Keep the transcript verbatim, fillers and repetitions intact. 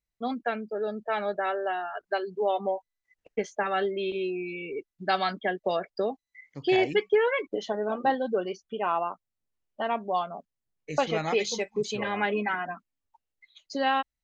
non tanto lontano dal, dal Duomo che stava lì davanti al porto, Ok. che effettivamente aveva un bel odore, ispirava, era buono. E Poi sulla c'è nave pesce come e cucina funziona? marinara. Sulla